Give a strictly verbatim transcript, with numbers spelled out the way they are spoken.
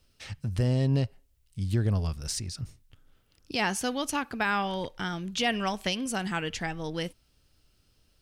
then you're going to love this season. Yeah, so we'll talk about um, general things on how to travel with